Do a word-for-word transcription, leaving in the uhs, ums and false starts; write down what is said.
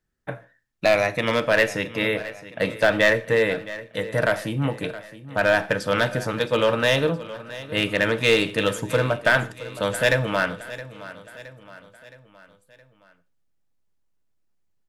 La verdad es que no me parece que hay que cambiar este, este racismo que para las personas que son de color negro, eh, créeme que, que lo sufren bastante, son seres humanos.